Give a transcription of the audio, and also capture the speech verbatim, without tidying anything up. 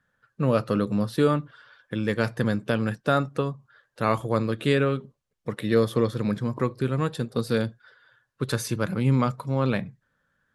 no gasto en locomoción, el desgaste mental no es tanto, trabajo cuando quiero, porque yo suelo ser mucho más productivo en la noche, entonces, pucha, sí, para mí es más como online.